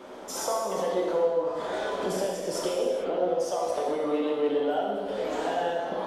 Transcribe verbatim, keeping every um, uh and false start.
Song is actually called Possessed Escape, one of the songs that we really, really love. Uh,